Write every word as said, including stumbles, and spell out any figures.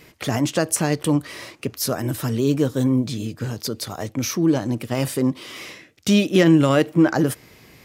Kleinstadtzeitung gibt es so eine Verlegerin, die gehört so zur alten Schule, eine Gräfin, die ihren Leuten alle